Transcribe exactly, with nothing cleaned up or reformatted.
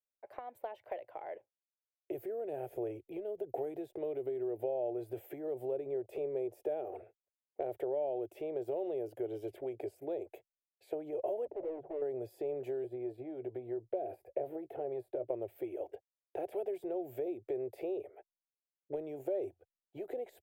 com slash credit card. If you're an athlete, you know the greatest motivator of all is the fear of letting your teammates down. After all, a team is only as good as its weakest link. So you owe it to those wearing the same jersey as you to be your best every time you step on the field. That's why there's no vape in team. When you vape, you can express